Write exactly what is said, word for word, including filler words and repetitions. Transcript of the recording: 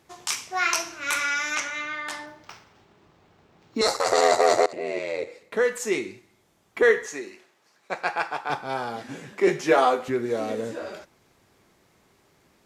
Yay! Curtsy! Curtsy! Good job, Juliana.